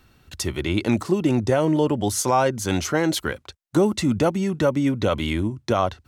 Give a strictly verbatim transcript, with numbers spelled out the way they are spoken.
activity, including downloadable slides and transcript, go to w w w dot